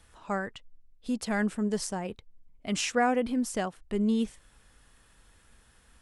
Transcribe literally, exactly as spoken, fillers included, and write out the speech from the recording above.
heart, he turned from the sight, and shrouded himself beneath